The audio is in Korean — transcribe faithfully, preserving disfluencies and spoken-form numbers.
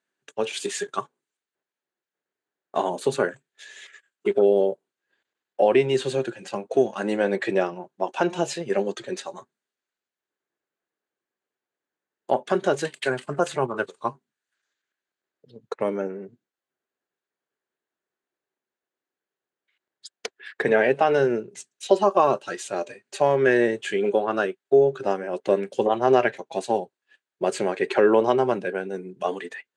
도와줄 수 있을까? 어, 소설. 이거 어린이 소설도 괜찮고 아니면은 그냥 막 판타지 이런 것도 괜찮아. 어, 판타지? 그래, 판타지로 한번 해볼까? 그러면 그냥 일단은 서사가 다 있어야 돼. 처음에 주인공 하나 있고 그다음에 어떤 고난 하나를 겪어서 마지막에 결론 하나만 내면은 마무리돼.